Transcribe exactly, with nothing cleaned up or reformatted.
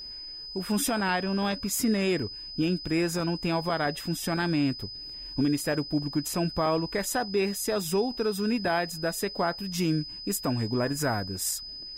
O funcionário não é piscineiro e a empresa não tem alvará de funcionamento. O Ministério Público de São Paulo quer saber se as outras unidades da C quatro D I M estão regularizadas.